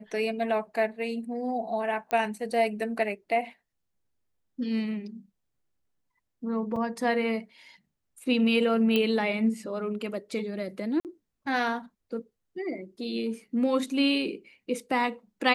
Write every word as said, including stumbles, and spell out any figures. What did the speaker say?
तो ये मैं लॉक कर रही हूँ और आपका आंसर जो है एकदम करेक्ट है। हम्म वो बहुत सारे फीमेल और मेल लायंस और उनके बच्चे जो रहते हैं ना, हाँ। तो है कि मोस्टली इस प्राइड